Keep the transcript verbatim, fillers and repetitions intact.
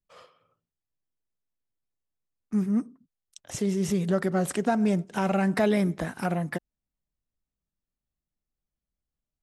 Ujú. Sí, sí, sí. Lo que pasa es que también arranca lenta, arranca.